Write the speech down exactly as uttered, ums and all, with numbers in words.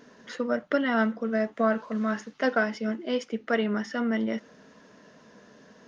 Suvalt põnevam kui veel paar-kolm aastat tagasi on Eesti parima sommelier.